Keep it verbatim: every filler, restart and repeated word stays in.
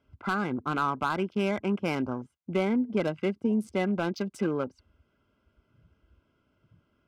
Prime on all body care and candles. Then get a fifteen stem bunch of tulips.